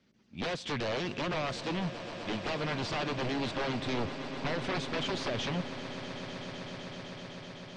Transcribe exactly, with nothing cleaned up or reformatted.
Yesterday, in Austin, the governor decided that he was going to call for a special session